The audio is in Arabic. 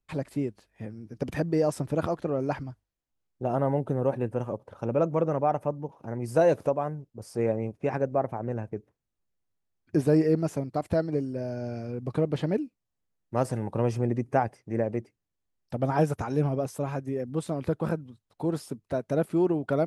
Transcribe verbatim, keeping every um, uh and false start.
احلى كتير. يعني انت بتحب ايه اصلا، فراخ اكتر ولا لحمه؟ لا انا ممكن اروح للفراخ اكتر. خلي بالك برضه انا بعرف اطبخ، انا مش زيك طبعا، بس يعني في حاجات بعرف اعملها كده. زي ايه مثلا؟ بتعرف تعمل ال- المكرونه بشاميل؟ مثلا المكرونه بشاميل دي بتاعتي، دي لعبتي. طب انا عايز اتعلمها بقى الصراحه دي. بص انا قلت لك واخد كورس بتاع تلات آلاف يورو وكلام